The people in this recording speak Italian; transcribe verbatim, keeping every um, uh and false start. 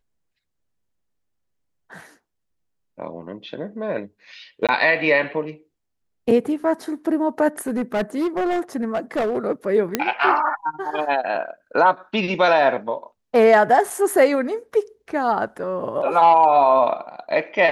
La O non c'è nemmeno. La E di Empoli? E ti faccio il primo pezzo di patibolo, ce ne manca uno e poi ho vinto. Ah, la P di Palermo. E adesso sei un impiccato. No, e che